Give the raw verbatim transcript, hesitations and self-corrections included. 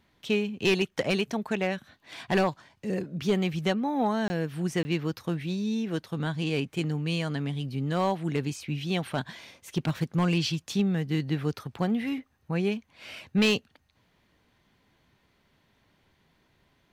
Et elle est, elle est en colère. Alors, euh, bien évidemment, hein, vous avez votre vie, votre mari a été nommé en Amérique du Nord, vous l'avez suivi, enfin, ce qui est parfaitement légitime de, de votre point de vue, voyez. Mais